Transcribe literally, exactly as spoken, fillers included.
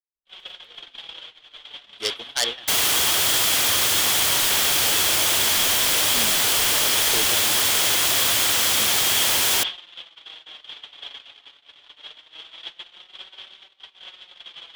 Vậy cũng hay ha. Ừm, được á. Ừm.